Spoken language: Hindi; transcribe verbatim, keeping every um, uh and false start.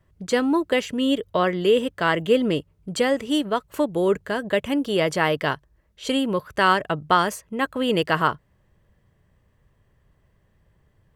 जम्मू कश्मीर और लेह कारगिल में जल्द ही वक़्फ़ बोर्ड का गठन किया जाएगा, श्री मुख़्तार अब्बास नक़वी ने कहा।